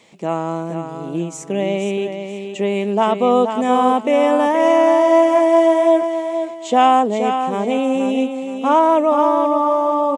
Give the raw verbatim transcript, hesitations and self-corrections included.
Gan isgreg dre labog na beler, shale kani aro